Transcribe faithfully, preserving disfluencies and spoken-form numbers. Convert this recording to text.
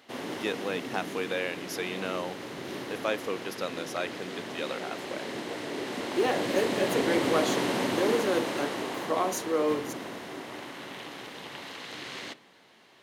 get like halfway there and you say, you know, if I focused on this, I can get the other halfway? Yeah, that, that's a great question. There was a, a crossroads